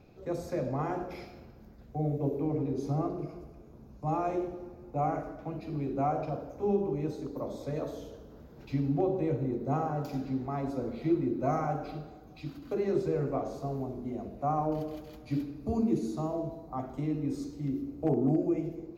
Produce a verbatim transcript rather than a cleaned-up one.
que a SEMAD, com o doutor Lisandro, vai dar continuidade a todo esse processo de modernidade, de mais agilidade, de preservação ambiental, de punição àqueles que poluem,